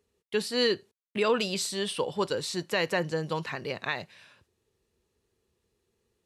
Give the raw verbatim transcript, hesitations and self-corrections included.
就是流离失所或者是在战争中谈恋爱，